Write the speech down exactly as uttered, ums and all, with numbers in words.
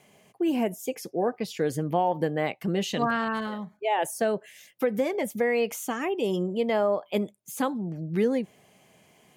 We had six orchestras involved in that commission. Wow. Yeah. So for them, it's very exciting, you know, and some really